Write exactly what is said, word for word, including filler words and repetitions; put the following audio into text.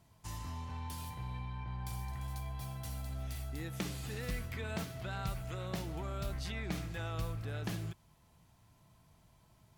If you think about the world you know doesn't